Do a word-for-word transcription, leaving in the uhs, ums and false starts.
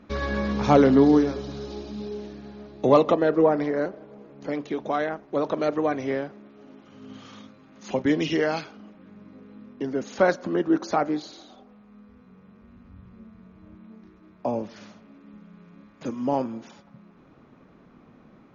Hallelujah. Welcome everyone here. Thank you, choir. Welcome everyone here for being here in the first midweek service of the month